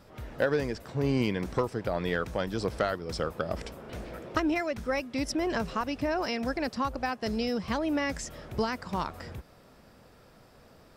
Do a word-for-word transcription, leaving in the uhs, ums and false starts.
Everything is clean and perfect on the airplane, just a fabulous aircraft. I'm here with Greg Dutzman of Hobbico, and we're going to talk about the new Helimax Black Hawk.